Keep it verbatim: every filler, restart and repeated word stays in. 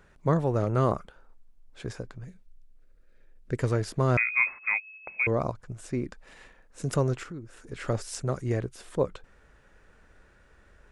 Marvel thou not, she said to me, because I smile, or I'll concede, since on the truth it trusts not yet its foot.